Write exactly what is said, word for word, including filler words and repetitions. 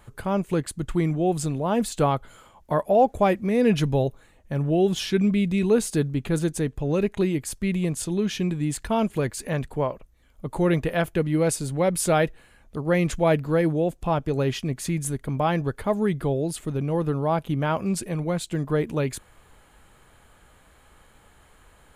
or conflicts between wolves and livestock are all quite manageable, and wolves shouldn't be delisted because it's a politically expedient solution to these conflicts, end quote. According to F W S's website, the range-wide gray wolf population exceeds the combined recovery goals for the northern Rocky Mountains and western Great Lakes.